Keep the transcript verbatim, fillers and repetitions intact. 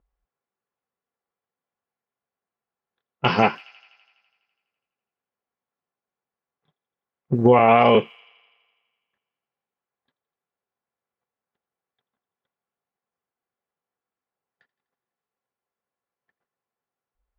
Ajá. Wow.